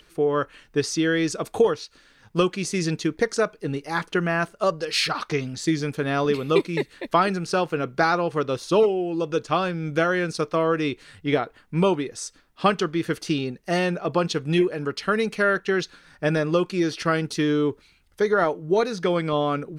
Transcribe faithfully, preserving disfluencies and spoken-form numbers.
for this series. Of course, Loki season two picks up in the aftermath of the shocking season finale when Loki finds himself in a battle for the soul of the Time Variance Authority. You got Mobius, Hunter B fifteen, and a bunch of new and returning characters. And then Loki is trying to figure out what is going on